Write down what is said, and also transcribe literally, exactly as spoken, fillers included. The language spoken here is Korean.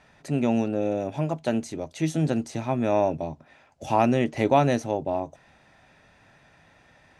같은 경우는 환갑잔치 막 칠순잔치 하면 막 관을 대관에서 막